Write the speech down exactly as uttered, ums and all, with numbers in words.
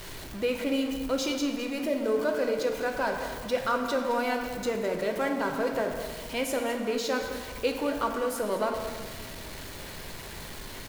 देखणी अशी जी विविध लोककलेचे प्रकार जे आमच्या गोंयांत जे वेगळेपण दाखयतात हे सगळ्यान देशाक एकूण आपलो सहभाग